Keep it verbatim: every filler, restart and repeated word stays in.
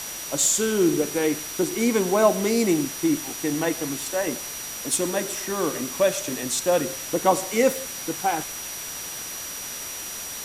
assume that they, because even well-meaning people can make a mistake. And so make sure and question and study. Because if the pastor